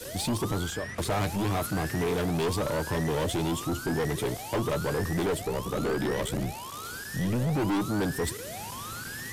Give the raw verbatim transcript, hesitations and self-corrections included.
De sidste par sæsoner, og så har de haft marginalerne med sig og kommet også ind i et slutspil, hvor man tænkte, hold da op, hvordan kunne det lade sig gøre, for der lavede de også en lille ved den, men for